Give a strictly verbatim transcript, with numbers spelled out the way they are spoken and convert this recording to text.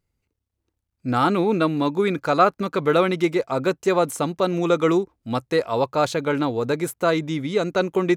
ನಾನು ನಮ್ ಮಗುವಿನ್ ಕಲಾತ್ಮಕ ಬೆಳವಣಿಗೆಗೆ ಅಗತ್ಯವಾದ್ ಸಂಪನ್ಮೂಲಗಳು ಮತ್ತೆ ಅವಕಾಶಗಳ್ನ ಒದಗಿಸ್ತಾ ಇದೀವಿ ಅಂತನ್ಕೊಂಡಿದ್ದೆ.